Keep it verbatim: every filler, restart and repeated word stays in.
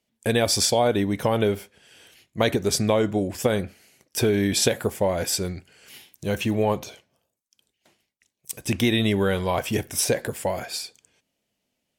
in our society, we kind of make it this noble thing to sacrifice. And, you know, if you want to get anywhere in life, you have to sacrifice.